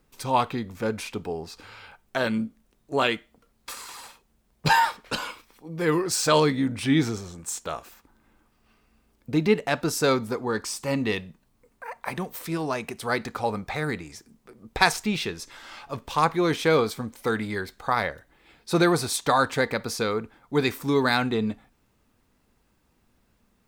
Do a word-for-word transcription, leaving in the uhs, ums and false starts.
talking vegetables, and like they were selling you Jesus and stuff. They did episodes that were extended. I don't feel like it's right to call them parodies, pastiches of popular shows from thirty years prior. So there was a Star Trek episode where they flew around in